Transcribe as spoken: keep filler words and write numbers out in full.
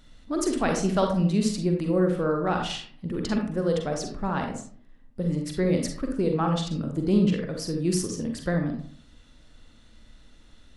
Once or twice he felt induced to give the order for a rush and to attempt the village by surprise, but his experience quickly admonished him of the danger of so useless an experiment.